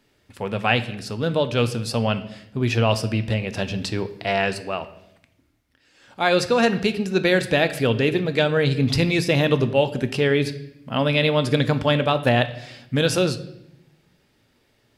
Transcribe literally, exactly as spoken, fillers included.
for the Vikings. So Linval Joseph is someone who we should also be paying attention to as well. All right, let's go ahead and peek into the Bears' backfield. David Montgomery, he continues to handle the bulk of the carries. I don't think anyone's going to complain about that. Minnesota's